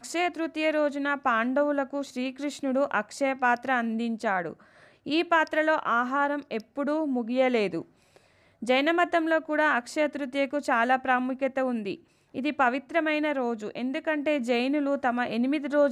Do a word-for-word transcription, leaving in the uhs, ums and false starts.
అక్షయ తృతీయ రోజున పాండవులకు శ్రీకృష్ణుడు అక్షయ పాత్ర అందించాడు. ఈ పాత్రలో ఆహారం ఎప్పుడూ ముగియలేదు. జైన మతంలో కూడా అక్షయ తృతీయకు చాలా ప్రాముఖ్యత ఉంది. ఇది పవిత్రమైన రోజు, ఎందుకంటే జైనులు తమ ఎనిమిది రోజులు